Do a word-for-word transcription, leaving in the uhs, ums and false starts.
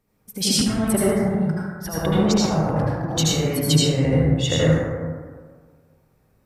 Și nu înțeles nimic, sau tu nu ești de acord cu ce zice șerif.